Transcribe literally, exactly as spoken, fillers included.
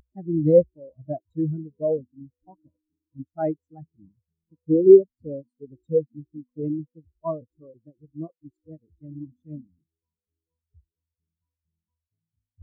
having therefore about two hundred dollars in his pocket, and trade slackening, the coolly observed with a terseness and clearness of oratory that would not discredit General Sherman.